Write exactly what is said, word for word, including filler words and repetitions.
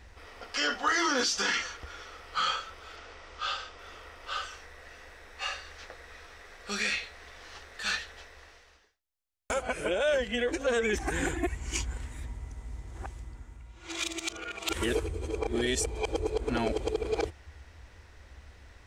I can't breathe in this thing. Okay, good. Hey, get her ready. Please, no.